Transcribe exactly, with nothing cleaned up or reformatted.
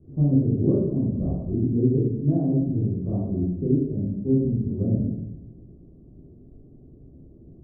Planners that work on the property may get snagged because of the property's shape and sloping terrain.